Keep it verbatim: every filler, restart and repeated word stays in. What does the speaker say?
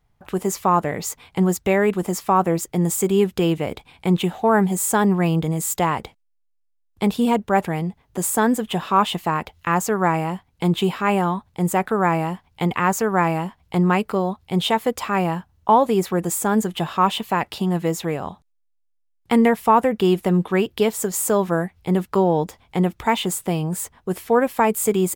with his fathers, and was buried with his fathers in the city of David, and Jehoram his son reigned in his stead. And he had brethren, the sons of Jehoshaphat, Azariah, and Jehiel, and Zechariah, and Azariah, and Michael, and Shephatiah. All these were the sons of Jehoshaphat king of Israel. And their father gave them great gifts of silver, and of gold, and of precious things, with fortified cities